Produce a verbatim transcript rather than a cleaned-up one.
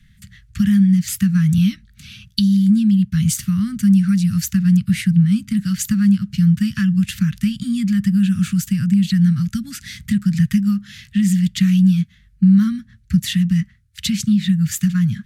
poranne wstawanie. I nie, mieli Państwo, to nie chodzi o wstawanie o siódmej, tylko o wstawanie o piątej albo czwartej i nie dlatego, że o szóstej odjeżdża nam autobus, tylko dlatego, że zwyczajnie mam potrzebę wcześniejszego wstawania.